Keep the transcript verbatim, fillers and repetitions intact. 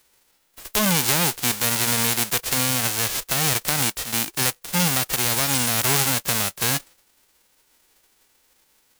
W poniedziałki będziemy mieli do czynienia ze wstajerkami, czyli lekkimi materiałami na różne tematy.